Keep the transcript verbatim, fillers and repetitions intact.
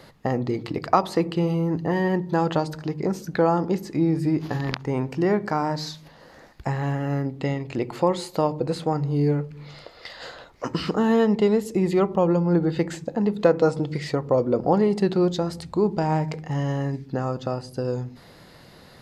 and then click up second, and now just click Instagram. It's easy, and then clear cache, and then click force stop, this one here, and then it's easy, your problem will be fixed. And if that doesn't fix your problem, all you need to do just go back and now just uh,